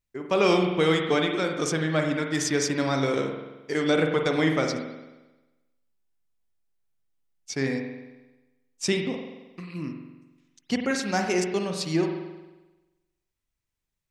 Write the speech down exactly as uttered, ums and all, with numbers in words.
Un palo de un juego icónico, entonces me imagino que sí o sí nomás lo... Es una respuesta muy fácil. Sí. Cinco. ¿Qué personaje es conocido